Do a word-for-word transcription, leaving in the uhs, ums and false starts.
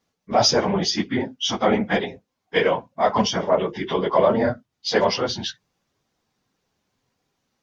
Va ser municipi sota l'imperi, però va conservar el títol de colònia segons les inscripcions.